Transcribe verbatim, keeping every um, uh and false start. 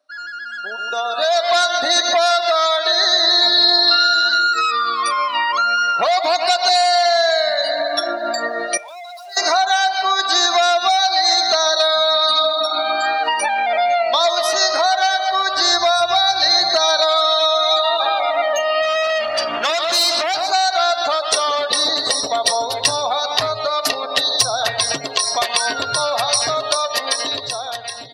मुंडरे बंधी पगड़ी हो भक्ते घर को जीवा वाली तारा मौसी घर को जीवा वाली तारा नदी घोषर रथ चढ़ी पमो हाथ दबुनी छाड़ी पमो हाथ दबुनी छाड़ी।